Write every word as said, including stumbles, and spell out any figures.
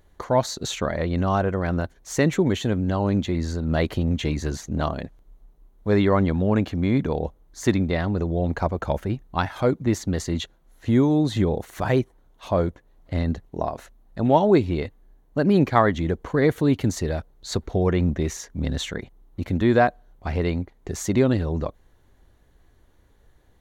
across Australia, united around the central mission of knowing Jesus and making Jesus known. Whether you're on your morning commute or sitting down with a warm cup of coffee, I hope this message fuels your faith, hope, and love. And while we're here, let me encourage you to prayerfully consider supporting this ministry. You can do that by heading to city on a hill dot com.